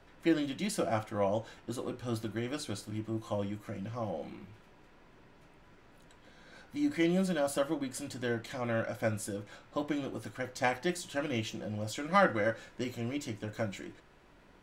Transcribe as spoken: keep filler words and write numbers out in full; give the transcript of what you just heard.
Failing to do so, after all, is what would pose the gravest risk to the people who call Ukraine home. The Ukrainians are now several weeks into their counter-offensive, hoping that with the correct tactics, determination, and Western hardware, they can retake their country.